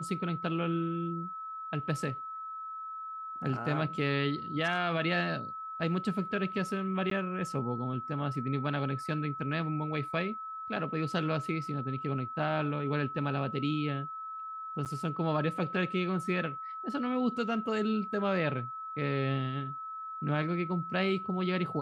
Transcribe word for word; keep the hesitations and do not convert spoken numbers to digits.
sin conectarlo al, al P C. El ah. tema es que ya varía, hay muchos factores que hacen variar eso, como el tema si tenéis buena conexión de internet, un buen wifi, claro, podéis usarlo así si no tenéis que conectarlo, igual el tema de la batería. Entonces son como varios factores que hay que considerar. Eso no me gusta tanto del tema V R, que no es algo que compráis como llegar y jugar.